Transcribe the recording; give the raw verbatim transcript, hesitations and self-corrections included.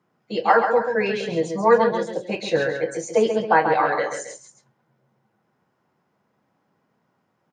The artful creation is more than just a picture, it's a statement by the artist.